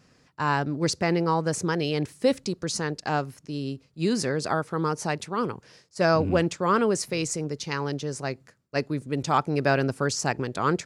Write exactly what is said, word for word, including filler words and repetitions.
Um, we're spending all this money, and fifty percent of the users are from outside Toronto. So mm-hmm. when Toronto is facing the challenges like like we've been talking about in the first segment on